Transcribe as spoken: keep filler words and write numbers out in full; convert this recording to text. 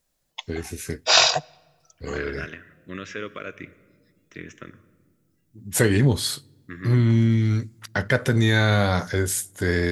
Sí, sí, sí. Bueno, Eh, dale. Uno cero para ti. Sigue estando. Seguimos. Ujú. Mm, acá tenía este.